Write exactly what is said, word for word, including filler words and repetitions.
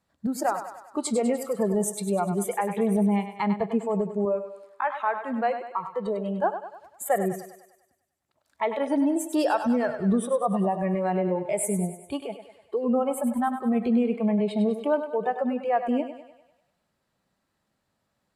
दूसरा, कुछ वैल्यूज को सजेस्ट किया जैसे अल्ट्रुइज्म है, empathy for the poor are hard to imbibe after joining the service. Altruism means कि अपने दूसरों का भला करने वाले लोग ऐसे हैं, ठीक है। तो उन्होंने संथनाम कमेटी ने रिकमेंडेशन दी। उसके बाद कोटा कमेटी आती है,